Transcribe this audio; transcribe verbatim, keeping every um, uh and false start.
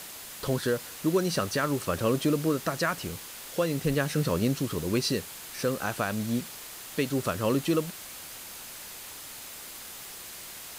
同时，如果你想加入反潮流俱乐部的大家庭，欢迎添加生小音助手的微信生 F M 一，备注反潮流俱乐部。